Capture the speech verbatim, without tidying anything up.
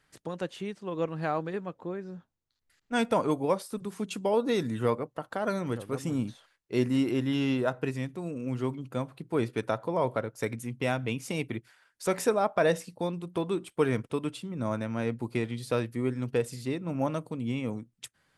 Espanta título, agora no Real, mesma coisa. Não, então, eu gosto do futebol dele, joga pra caramba. Tipo Joga assim, muito. ele, ele apresenta um, um jogo em campo que, pô, é espetacular, o cara consegue desempenhar bem sempre. Só que, sei lá, parece que quando todo, tipo, por exemplo, todo time não, né? Mas é porque a gente só viu ele no P S G, no Mônaco ninguém, eu, tipo,